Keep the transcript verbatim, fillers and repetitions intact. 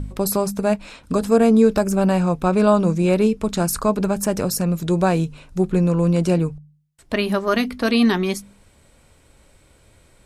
v posolstve k otvoreniu tzv. Pavilónu viery počas C O P dvadsaťosem v Dubaji v uplynulú nedeľu. V príhovore, ktorý na mieste